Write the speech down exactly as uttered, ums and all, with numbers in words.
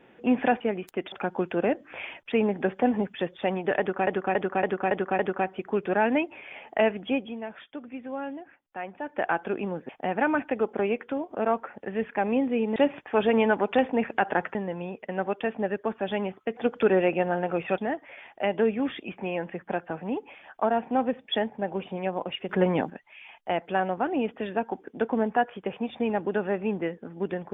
infrasocjalistyczna kultury, przy innych dostępnych przestrzeni do eduka, eduka, eduka, eduka, eduka, edukacji kulturalnej w dziedzinach sztuk wizualnych, tańca, teatru i muzyki. W ramach tego projektu rok zyska między innymi przez stworzenie nowoczesnych, atrakcyjnymi, nowoczesne wyposażenie struktury regionalnego ośrodka do już istniejących pracowni oraz nowy sprzęt nagłośnieniowo-oświetleniowy. Planowany jest też zakup dokumentacji technicznej na budowę windy w budynku